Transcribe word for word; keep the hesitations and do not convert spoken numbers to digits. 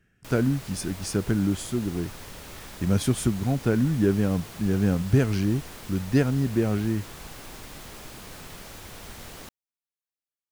talus qui, qui s'appelle le Segré. Et bien sur ce grand talus, il y avait un, il y avait un berger, le dernier berger